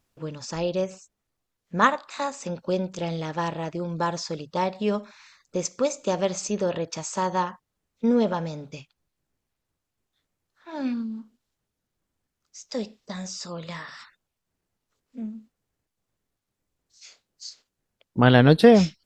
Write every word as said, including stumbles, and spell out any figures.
Buenos Aires, Marta se encuentra en la barra de un bar solitario después de haber sido rechazada nuevamente. Mm, estoy tan sola. Mm. ¿Mala noche?